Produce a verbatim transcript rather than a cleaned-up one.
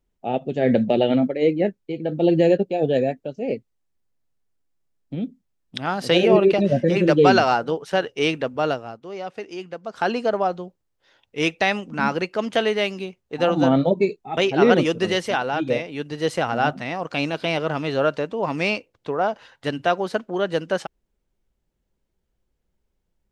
आपको चाहे डब्बा लगाना पड़े एक, यार एक डब्बा लग जाएगा तो क्या हो जाएगा एक्स्ट्रा से। हम्म। हाँ सही है, सैलरी और तो क्या। इसमें घाटे में एक चली डब्बा जाएगी। लगा दो सर, एक डब्बा लगा दो, या फिर एक डब्बा खाली करवा दो। एक टाइम नागरिक कम चले जाएंगे इधर आप उधर। मान लो कि आप भाई खाली भी अगर मत युद्ध कराओ, जैसे चलो ठीक हालात है। हैं, युद्ध जैसे हाँ। हालात हैं, और कहीं ना कहीं अगर हमें जरूरत है, तो हमें थोड़ा जनता को सर, पूरा जनता